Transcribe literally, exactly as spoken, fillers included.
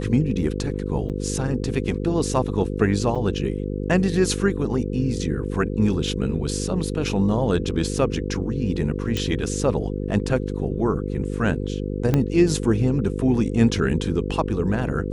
community of technical, scientific, and philosophical phraseology, and it is frequently easier for an Englishman with some special knowledge of his subject to read and appreciate a subtle and technical work in French than it is for him to fully enter into the popular matter